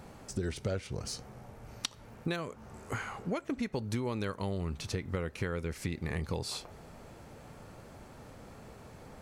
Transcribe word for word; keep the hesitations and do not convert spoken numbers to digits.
their specialists. Now, what can people do on their own to take better care of their feet and ankles?